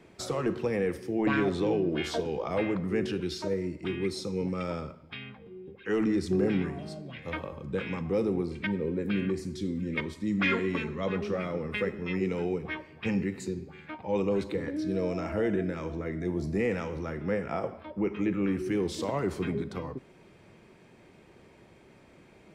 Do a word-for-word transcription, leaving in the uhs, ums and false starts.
I started playing at four years old, so I would venture to say it was some of my earliest memories uh, that my brother was, you know, letting me listen to, you know, Stevie Ray and Robin Trower and Frank Marino and Hendrix and all of those cats, you know, and I heard it and I was like, there was then, I was like, man, I would literally feel sorry for the guitar.